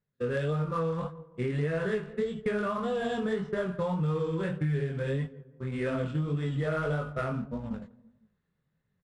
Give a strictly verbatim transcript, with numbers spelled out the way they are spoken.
C'est vraiment, il y a des filles que l'on aime et celles qu'on aurait pu aimer. Oui, un jour il y a la femme qu'on aime.